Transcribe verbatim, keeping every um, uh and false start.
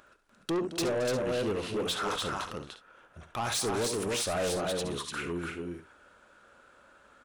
Don't tell everybody here of what's happened, and pass the word for silence to your crew.